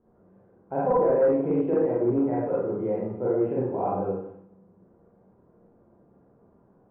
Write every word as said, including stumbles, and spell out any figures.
I hope your dedication and winning efforts will be an inspiration to others.